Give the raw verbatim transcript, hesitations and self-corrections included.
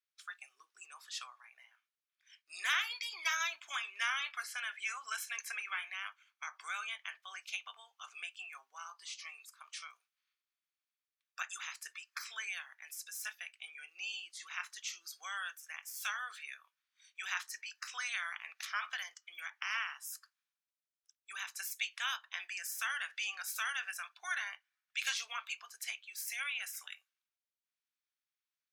freaking lutely know for sure right now. ninety-nine point nine percent of you listening to me right now are brilliant and fully capable of making your wildest dreams come true. But you have to be clear and specific in your needs. You have to choose words that serve you. You have to be clear and confident in your ask. You have to speak up and be assertive. Being assertive is important because you want people to take you seriously.